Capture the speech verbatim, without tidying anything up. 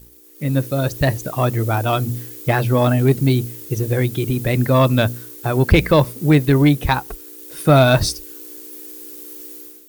In the first test at Hyderabad, I'm Yas Rana. With me is a very giddy Ben Gardner. Uh, we'll kick off with the recap first.